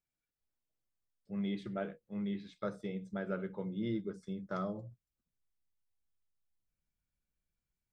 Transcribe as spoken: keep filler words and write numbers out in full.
um nicho, ma- um nicho de pacientes mais a ver comigo, assim, e tal.